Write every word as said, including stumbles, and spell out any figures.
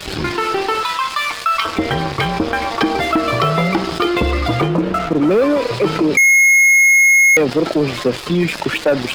O primeiro é que é ver com os desafios que o Estado